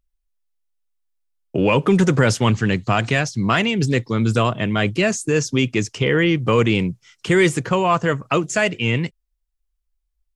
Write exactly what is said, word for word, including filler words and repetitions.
Welcome to the Press One for Nick podcast. My name is Nick Limsdahl, and my guest this week is Carrie Bodine. Carrie is the co-author of Outside In,